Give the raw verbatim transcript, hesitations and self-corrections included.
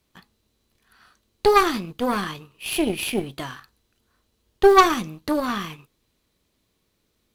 断断续续的，断断